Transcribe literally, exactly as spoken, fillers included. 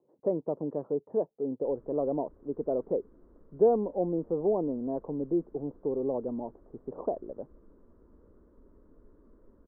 tänkte att hon kanske är trött och inte orkar laga mat, vilket är okej. Döm om min förvåning när jag kommer dit och hon står och lagar mat till sig själv.